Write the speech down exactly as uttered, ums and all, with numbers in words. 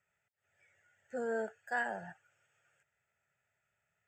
bekal